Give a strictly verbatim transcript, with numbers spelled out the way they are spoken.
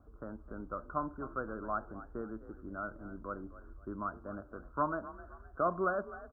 Chanston dot com. Feel free to like and share this if you know anybody who might benefit from it. God bless.